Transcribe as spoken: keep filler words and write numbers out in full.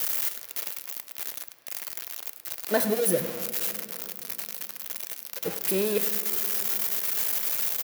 مخبوزة. اوكي